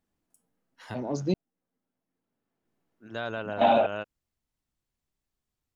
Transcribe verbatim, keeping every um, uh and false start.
فاهم قصدي؟ لا لا لا لا لا.